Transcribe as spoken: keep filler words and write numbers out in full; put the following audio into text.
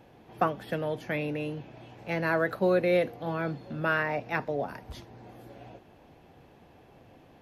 functional training, and I recorded on my Apple Watch.